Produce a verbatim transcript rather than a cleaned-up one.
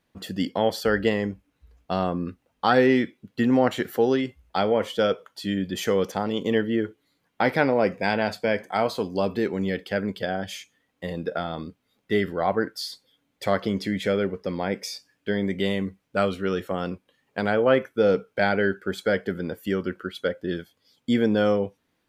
to the All-Star game. Um, I didn't watch it fully. I watched up to the Shohei Ohtani interview. I kind of like that aspect. I also loved it when you had Kevin Cash and um, Dave Roberts talking to each other with the mics during the game. That was really fun. And I like the batter perspective and the fielder perspective, even though